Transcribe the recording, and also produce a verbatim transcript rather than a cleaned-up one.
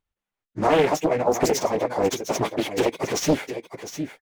Nein, hast du eine aufgesetzte Heiterkeit. Das macht mich direkt aggressiv, direkt aggressiv.